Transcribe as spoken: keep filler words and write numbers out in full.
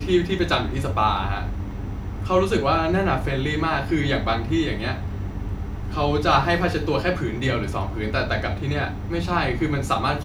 ที่ที่ประจำอยู่ที่สปาฮะเขารู้สึกว่าน่าหนาเฟรนลี่มากคืออย่างบางที่อย่างเงี้ยเขาจะให้ผ้าเช็ดตัวแค่ผืนเดียวหรือสองผืนแต่แต่กับที่เนี้ยไม่ใช่คือมันสามารถ